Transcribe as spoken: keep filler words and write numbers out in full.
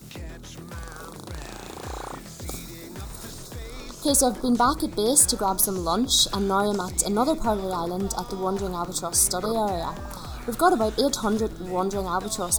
Okay, so I've been back at base to grab some lunch, and now I'm at another part of the island at the Wandering Albatross Study Area. We've got about eight hundred wandering albatross